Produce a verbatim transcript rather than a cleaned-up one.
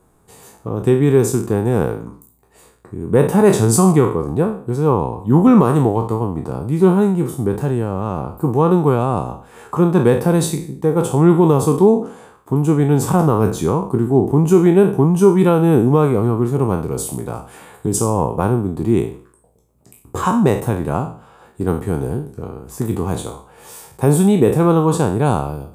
어, 데뷔를 했을 때는 그 메탈의 전성기였거든요. 그래서 욕을 많이 먹었다고 합니다. 니들 하는 게 무슨 메탈이야. 그 뭐 하는 거야. 그런데 메탈의 시대가 저물고 나서도 본조비는 살아남았지요. 그리고 본조비는 본조비라는 음악 영역을 새로 만들었습니다. 그래서 많은 분들이 팝 메탈이라 이런 표현을 어, 쓰기도 하죠. 단순히 메탈만 한 것이 아니라